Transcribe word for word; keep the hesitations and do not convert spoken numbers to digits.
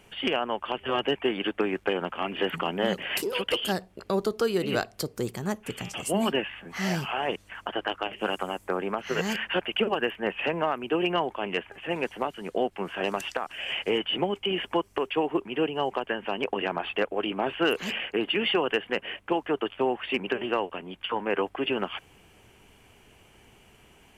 しあの風は出ているといったような感じですかね。昨日とか一昨日よりはちょっといいかなっていう感じですね。そうですね、はい、はい、暖かい空となっております、はい、さて今日はですね、仙川緑が丘にですね、先月末にオープンされました、えー、ジモティースポット調布緑が丘店さんにお邪魔しております、はい、えー、住所はですね、東京都調布市緑が丘に丁目ろくじゅうのはち